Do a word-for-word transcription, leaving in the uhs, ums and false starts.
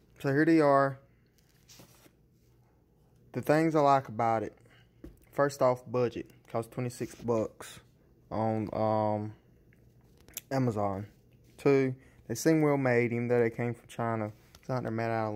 So here they are. The things I like about it. First off, budget. Cost twenty-six bucks on um, Amazon. Two, they seem well made, even though they came from China. It's not they're made out of